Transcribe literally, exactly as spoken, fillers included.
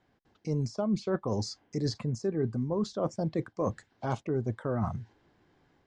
In some circles, it is considered the most authentic book after the Quran.